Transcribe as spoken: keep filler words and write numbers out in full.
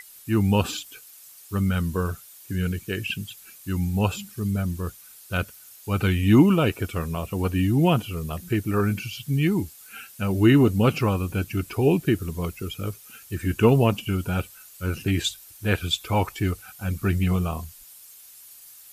you must remember communications. You must remember that whether you like it or not, or whether you want it or not, people are interested in you. Now, we would much rather that you told people about yourself. If you don't want to do that, at least let us talk to you and bring you along.